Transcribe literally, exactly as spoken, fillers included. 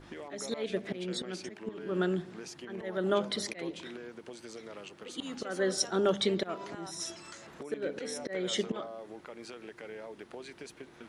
as labour pains on a pregnant woman, and they will not escape. But you, brothers, are not in darkness, so that this day should not